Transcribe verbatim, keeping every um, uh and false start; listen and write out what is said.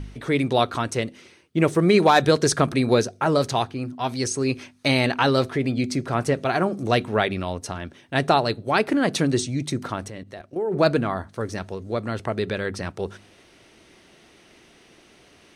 creating blog content. You know, for me, why I built this company was I love talking, obviously, and I love creating YouTube content, but I don't like writing all the time. And I thought, like, why couldn't I turn this YouTube content that, or a webinar, for example, webinar is probably a better example.